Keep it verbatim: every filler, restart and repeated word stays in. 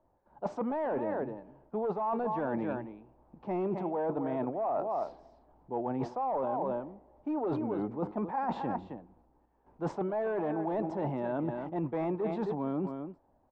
A Samaritan who was on a journey came to where the man was, but when he saw him, he was moved with compassion. The Samaritan went to him and bandaged his wounds,